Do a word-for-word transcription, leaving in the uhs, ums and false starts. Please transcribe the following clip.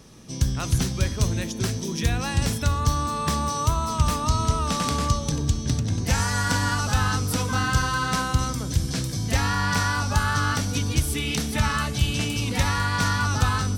a v zubech ohneš trubku železnou. Dávám, co mám, dávám ti tisíc přání, dávám,